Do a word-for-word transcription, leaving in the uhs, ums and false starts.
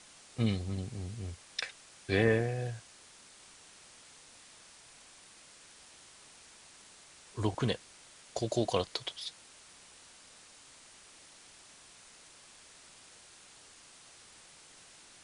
うんうんうんうん。ええ、ろくねん。高校からってことですか？